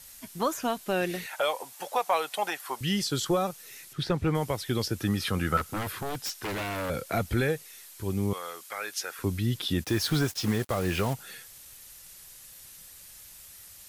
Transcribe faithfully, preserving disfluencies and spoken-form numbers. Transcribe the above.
Bonsoir Paul. Alors, pourquoi parle-t-on des phobies ce soir? Tout simplement parce que dans cette émission du vingt-neuf août, Stella appelait pour nous euh, parler de sa phobie qui était sous-estimée par les gens.